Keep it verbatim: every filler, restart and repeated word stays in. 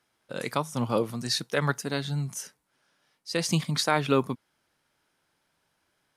Uh, ik had het er nog over, want in september tweeduizend zestien ging ik stage lopen